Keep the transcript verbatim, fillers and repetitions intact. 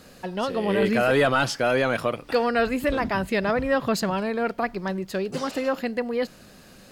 ¿no? Sí, como nos dice, cada día más, cada día mejor. Como nos dice en la canción, ha venido José Manuel Horta, que me han dicho, oye, te hemos traído gente muy